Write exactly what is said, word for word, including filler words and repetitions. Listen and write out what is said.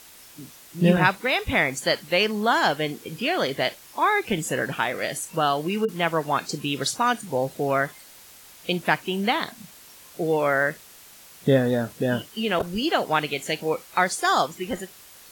you yeah. have grandparents that they love and dearly that are considered high risk. Well, we would never want to be responsible for infecting them or, yeah, yeah, yeah. you know, we don't want to get sick or ourselves because it's,